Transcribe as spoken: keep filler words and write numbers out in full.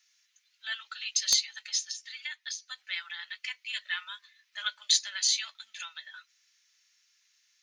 La localització d'aquesta estrella es pot veure en aquest diagrama de la constel·lació Andròmeda.